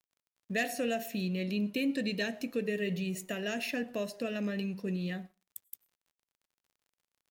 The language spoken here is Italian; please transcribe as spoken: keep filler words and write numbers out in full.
Verso la fine l'intento didattico del regista lascia il posto alla malinconia.